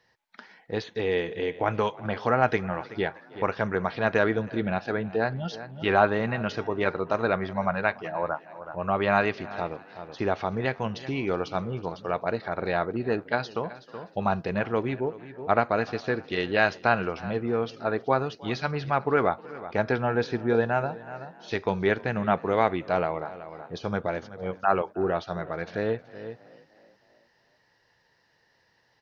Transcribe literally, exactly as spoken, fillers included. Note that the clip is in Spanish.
Es eh, eh, cuando mejora la tecnología. Por ejemplo, imagínate, ha habido un crimen hace veinte años y el A D N no se podía tratar de la misma manera que ahora, o no había nadie fichado. Si la familia consigue, o los amigos, o la pareja, reabrir el caso o mantenerlo vivo, ahora parece ser que ya están los medios adecuados y esa misma prueba que antes no les sirvió de nada, se convierte en una prueba vital ahora. Eso me parece una locura, o sea, me parece